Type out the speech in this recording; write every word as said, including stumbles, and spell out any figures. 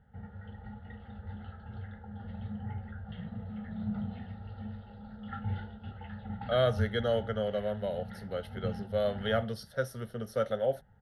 Ah, sehr genau, genau, da waren wir auch zum Beispiel. Da sind wir, wir haben das Festival für eine Zeit lang auf